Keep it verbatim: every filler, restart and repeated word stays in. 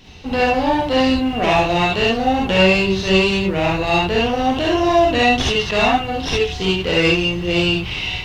Diddle ding, ralla diddle daisy, ralla diddle diddle, then she's gone with Gypsy Daisy.